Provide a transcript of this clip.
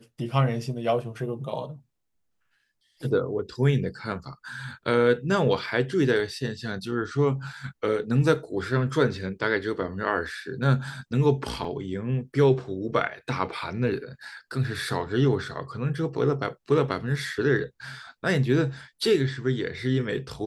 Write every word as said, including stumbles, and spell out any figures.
抵抗人性的要求是更高的。是的，我同意你的看法。呃，那我还注意到一个现象，就是说，呃，能在股市上赚钱大概只有百分之二十，那能够跑赢标普五百大盘的人更是少之又少，可能只有不到百不到百分之十的人。那你觉得这个是不是也是因为投